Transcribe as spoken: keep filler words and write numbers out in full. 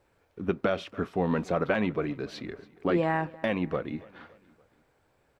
the best performance out of anybody this year. Like, yeah. anybody.